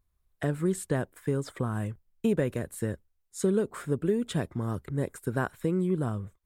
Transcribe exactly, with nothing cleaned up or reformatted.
Every step feels fly. eBay gets it. So look for the blue check mark next to that thing you love.